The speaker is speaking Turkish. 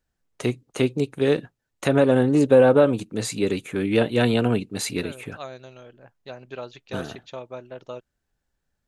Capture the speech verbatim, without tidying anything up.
Tek, teknik ve temel analiz beraber mi gitmesi gerekiyor? Ya- yan yana mı gitmesi Evet, gerekiyor? aynen öyle. Yani birazcık Ha. gerçekçi haberler daha